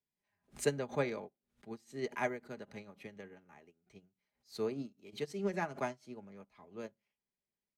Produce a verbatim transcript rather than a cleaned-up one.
真的会有不是艾瑞克的朋友圈的人来聆听。所以也就是因为这样的关系，我们有讨论